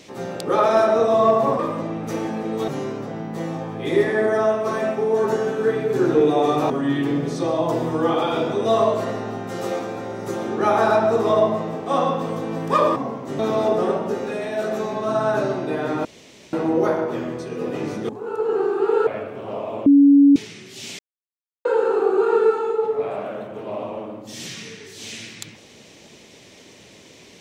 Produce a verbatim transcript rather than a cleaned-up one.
Right along here on my border acre lot, reading the song. Right along, right along, oh, oh, oh, up the dandelion down and whack him till he's gone. Right along, right along.